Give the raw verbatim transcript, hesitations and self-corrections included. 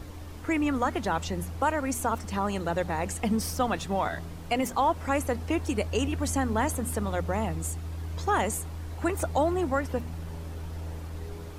premium luggage options, buttery soft Italian leather bags, and so much more. And is all priced at fifty to eighty percent less than similar brands. Plus, Quince only works with